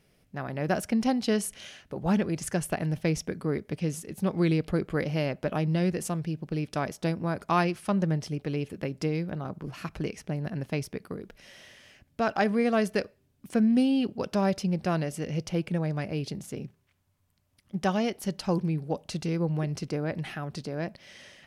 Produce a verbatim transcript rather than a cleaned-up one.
Now, I know that's contentious, but why don't we discuss that in the Facebook group? Because it's not really appropriate here, but I know that some people believe diets don't work. I fundamentally believe that they do, and I will happily explain that in the Facebook group. But I realized that for me, what dieting had done is it had taken away my agency. Diets had told me what to do and when to do it and how to do it.